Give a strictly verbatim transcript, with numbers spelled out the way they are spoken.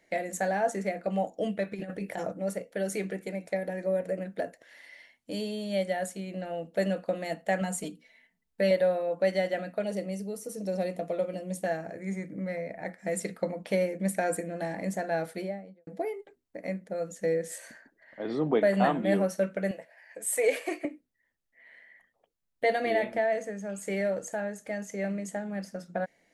quedar ensalada, si sea como un pepino picado, no sé, pero siempre tiene que haber algo verde en el plato. Y ella sí no, pues no come tan así. Pero pues ya, ya me conoce mis gustos, entonces ahorita por lo menos me está diciendo, me acaba de decir como que me estaba haciendo una ensalada fría y yo, bueno, entonces, Eso es un buen pues nada, me dejó cambio. sorprender. Sí, pero mira que Bien. a veces han sido, sabes que han sido mis almuerzos para